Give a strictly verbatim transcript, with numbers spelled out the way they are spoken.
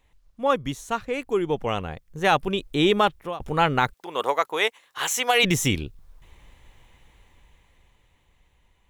মই বিশ্বাসেই কৰিব পৰা নাই যে আপুনি এইমাত্ৰ আপোনাৰ নাকটো নঢকাকৈয়ে হাঁচি মাৰি দিছিল।